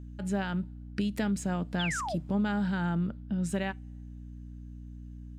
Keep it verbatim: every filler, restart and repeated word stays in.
pýtam sa otázky, pomáham zrealizovať